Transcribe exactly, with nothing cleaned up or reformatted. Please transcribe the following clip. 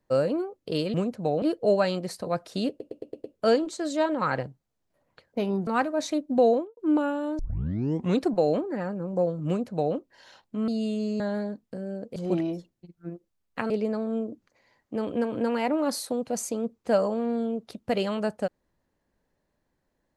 banho, ele, muito bom, ou Ainda Estou Aqui, antes de Anora. Entendi. Anora eu achei bom, mas muito bom, né? Não bom, muito bom. E uh, porque ele não, não, não, não era um assunto assim tão que prenda tanto.